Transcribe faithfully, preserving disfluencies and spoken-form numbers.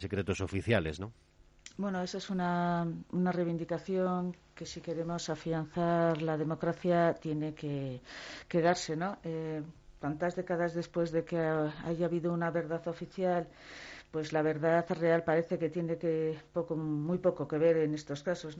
secretos oficiales, ¿no? Bueno, esa es una, una reivindicación que si queremos afianzar la democracia tiene que, que darse, ¿no? Eh, tantas décadas después de que haya habido una verdad oficial, pues la verdad real parece que tiene que poco, muy poco que ver en estos casos.